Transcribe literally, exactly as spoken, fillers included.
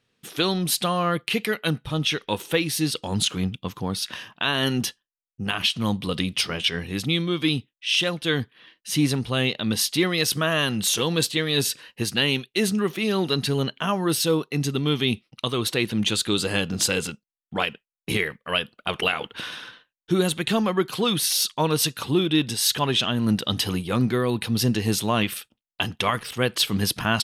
film star, kicker and puncher of faces on screen, of course, and national bloody treasure. His new movie, Shelter, sees him play a mysterious man, so mysterious his name isn't revealed until an hour or so into the movie, although Statham just goes ahead and says it right here, right out loud, who has become a recluse on a secluded Scottish island until a young girl comes into his life and dark threats from his past